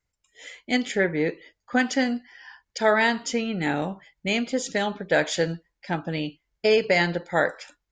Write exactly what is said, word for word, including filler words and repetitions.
In tribute, Quentin Tarantino named his film production company A Band Apart.